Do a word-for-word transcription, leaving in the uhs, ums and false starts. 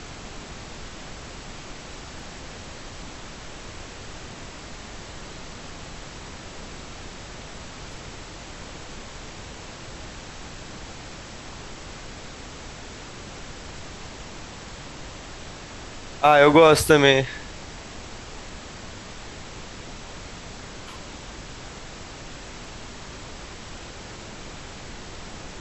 Ah, eu gosto também.